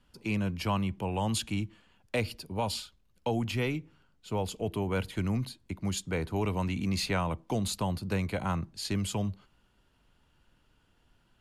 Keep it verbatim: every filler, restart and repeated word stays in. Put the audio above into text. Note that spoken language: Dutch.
ene Johnny Polanski echt was. O J, zoals Otto werd genoemd. Ik moest bij het horen van die initialen constant denken aan Simpson.